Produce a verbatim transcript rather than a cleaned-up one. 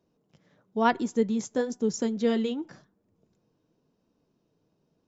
what is the distance to Senja Link?